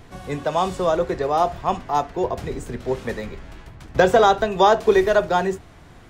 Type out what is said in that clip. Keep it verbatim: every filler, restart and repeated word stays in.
इन तमाम सवालों के जवाब हम आपको अपनी इस रिपोर्ट में देंगे। दरअसल आतंकवाद को लेकर अफगानिस्तान